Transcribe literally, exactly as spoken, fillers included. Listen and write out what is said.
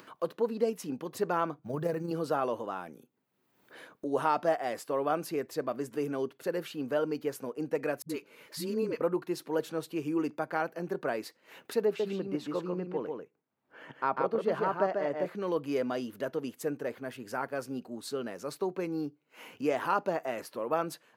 odpovídajícím potřebám moderního zálohování. U H P E StoreOne je třeba vyzdvihnout především velmi těsnou integraci s jinými produkty společnosti Hewlett Packard Enterprise, především diskovými poli. A protože H P E technologie mají v datových centrech našich zákazníků silné zastoupení, je H P E StoreOne